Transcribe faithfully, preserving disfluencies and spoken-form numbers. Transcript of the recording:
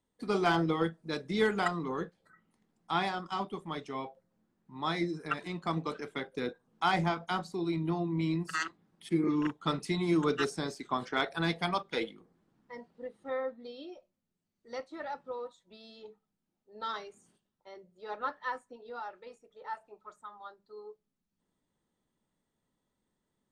to the landlord that, dear landlord, I am out of my job. My uh, income got affected. I have absolutely no means to continue with the tenancy contract, and I cannot pay you. And preferably, let your approach be nice, and you are not asking, you are basically asking for someone to